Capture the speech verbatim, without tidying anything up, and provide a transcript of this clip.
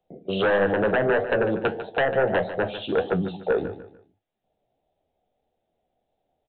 że monogamia stanowi podstawę własności osobistej.